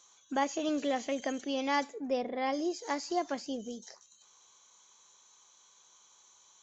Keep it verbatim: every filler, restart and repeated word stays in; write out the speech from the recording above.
Va ser inclòs al Campionat de Ral·lis Àsia-Pacífic.